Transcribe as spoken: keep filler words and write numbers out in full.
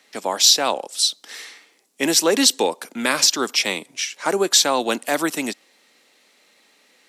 of ourselves. In his latest book, Master of Change, How to Excel When Everything is